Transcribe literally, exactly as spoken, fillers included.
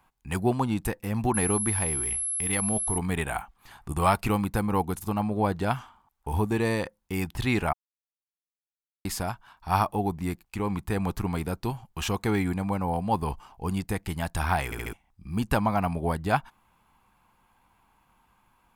nĩguo mũnyite Embu Nairobi Highway ĩrĩa mũkũrũmĩrĩra. Thutha wa kilomita mĩrongo ĩtatũ na mũgwanja ũhũthĩre A three ramp. Isa haha ũgũthiĩ kilomita ĩmwe turuma ithatũ ũcoke wĩyune mwena wa ũmotho ũnyite Kenyatta Highway. Mita magana mũgwanja